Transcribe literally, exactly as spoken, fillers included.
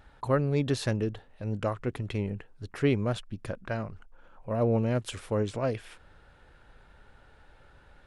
Accordingly descended, and the doctor continued, "The tree must be cut down, or I won't answer for his life."